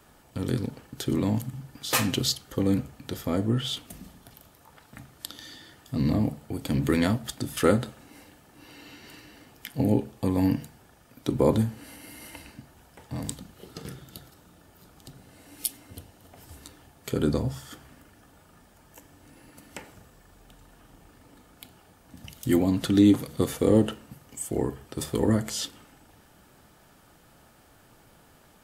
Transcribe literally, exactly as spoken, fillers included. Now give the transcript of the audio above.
a little too long, so I'm just pulling the fibers. And now we can bring up the thread all along the body and cut it off. You want to leave a third for the thorax.